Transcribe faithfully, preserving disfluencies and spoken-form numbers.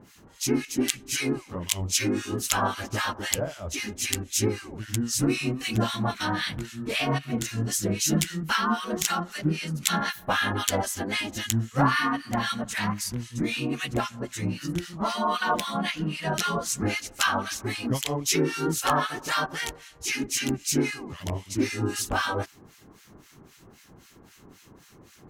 Choo choo choo, come on, choo, start a job. Choo choo choo, sweet things on my mind. Get up into the station, follow the trumpet is my final destination. Riding down the tracks, dreaming chocolate dreams. All I wanna eat are those rich fowler screams. Come on, choo, start a chocolate. Choo choo choo, come on, choo, start.